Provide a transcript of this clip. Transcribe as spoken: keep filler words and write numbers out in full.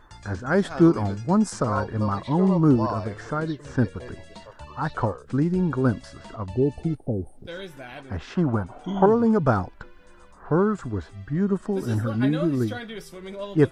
As I stood on one side in my own mood of excited sympathy, I caught fleeting glimpses of their two faces as she went whirling about. Hers was beautiful in her new relief, if